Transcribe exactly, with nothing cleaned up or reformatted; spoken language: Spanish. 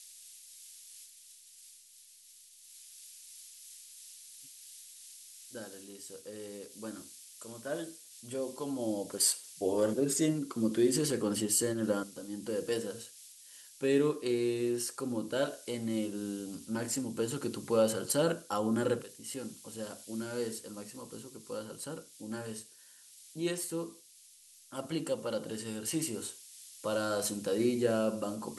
Dale, listo. Eh, bueno, como tal, yo como, pues, powerlifting, como tú dices, se consiste en el levantamiento de pesas, pero es como tal en el máximo peso que tú puedas alzar a una repetición, o sea, una vez, el máximo peso que puedas alzar una vez. Y esto aplica para tres ejercicios, para sentadilla, banco